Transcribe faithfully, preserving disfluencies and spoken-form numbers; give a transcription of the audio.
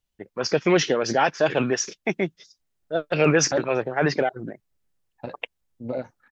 بس كان في مشكله، بس قعدت في اخر ديسك. اخر ديسك في الفصل، كان محدش كان عارفني. بقى